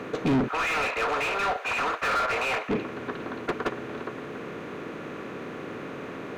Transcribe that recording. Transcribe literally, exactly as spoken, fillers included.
Fue de un niño y un terrateniente.